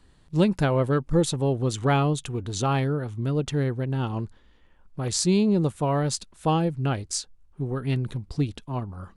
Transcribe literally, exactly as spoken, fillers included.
At length, however, Perceval was roused to a desire of military renown by seeing in the forest five knights who were in complete armor.